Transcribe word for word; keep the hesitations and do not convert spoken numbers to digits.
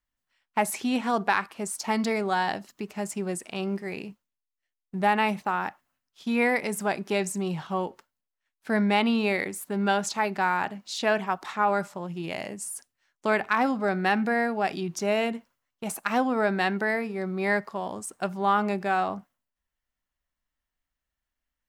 Has he held back his tender love because he was angry? Then I thought, here is what gives me hope. For many years, the Most High God showed how powerful he is. Lord, I will remember what you did. Yes, I will remember your miracles of long ago.